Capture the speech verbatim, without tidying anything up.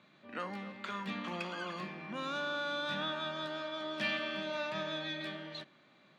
No compromise.